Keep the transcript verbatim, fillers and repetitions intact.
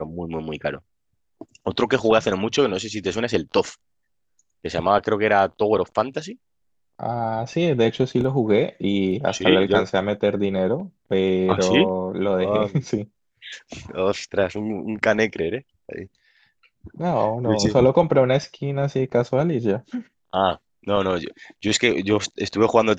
muy, muy, muy caro. Otro que jugué hace no mucho, que no sé si te suena, es el T O F, que se llamaba, creo que era Tower of Fantasy. Ah, sí, de hecho sí lo jugué y hasta le Sí, yo. alcancé a meter dinero, ¿Ah, sí? pero lo dejé, Ah, sí. ostras, un, un canecrer, ¿eh? Ahí. No, Sí, no, sí. solo compré una skin así casual y ya. Ah, no, no, yo, yo es que yo est- estuve jugando